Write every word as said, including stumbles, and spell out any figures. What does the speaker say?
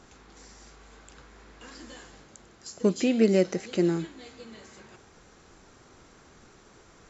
купи билеты в кино